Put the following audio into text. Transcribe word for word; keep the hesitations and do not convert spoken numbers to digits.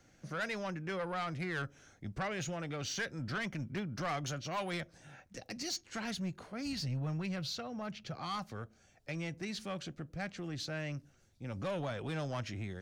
For anyone to do around here, you probably just want to go sit and drink and do drugs. That's all we have. It just drives me crazy when we have so much to offer, and yet these folks are perpetually saying, you know, go away. We don't want you here.